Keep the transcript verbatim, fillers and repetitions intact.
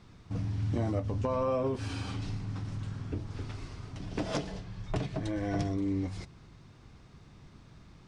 and up above, and